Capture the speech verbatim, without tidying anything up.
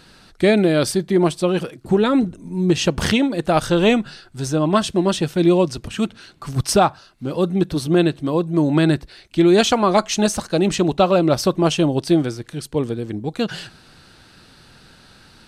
כן, עשיתי מה שצריך, כולם משבחים את האחרים, וזה ממש ממש יפה לראות, זה פשוט קבוצה מאוד מתוזמנת, מאוד מאומנת, כאילו יש שם רק שני שחקנים שמותר להם לעשות מה שהם רוצים, וזה קריס פול ודווין בוקר,